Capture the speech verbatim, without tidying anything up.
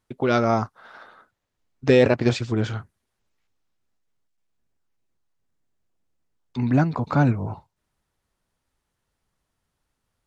película de Rápidos y Furiosos. Un blanco calvo.